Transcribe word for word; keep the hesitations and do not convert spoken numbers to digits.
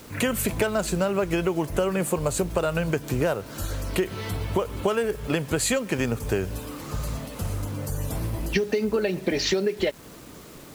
¿Qué el fiscal nacional va a querer ocultar una información para no investigar? ¿Qué, cuál, ¿Cuál es la impresión que tiene usted? Yo tengo la impresión de que